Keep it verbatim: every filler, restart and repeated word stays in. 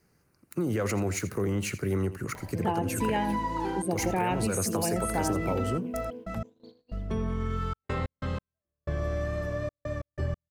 Я вже мовчу про інші приємні плюшки, які тебе там чекають. Тож прямо зараз став цей подкаст на паузу.